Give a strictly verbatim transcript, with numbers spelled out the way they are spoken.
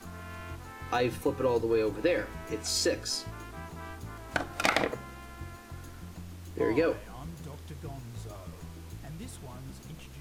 I flip it all the way over there. It's six. There you go.